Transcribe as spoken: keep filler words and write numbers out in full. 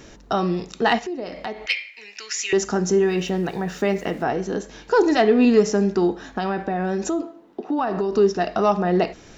um like I feel that I take into serious consideration like my friends' advices, cause these I don't really listen to like my parents, so who I go to is like a lot of my lecturers